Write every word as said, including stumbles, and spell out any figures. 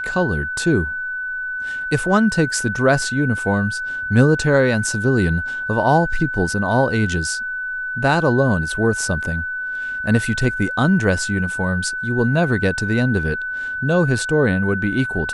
colored too. If one takes the dress uniforms, military and civilian, of all peoples and all ages, that alone is worth something. And if you take the undress uniforms, you will never get to the end of it. No historian would be equal to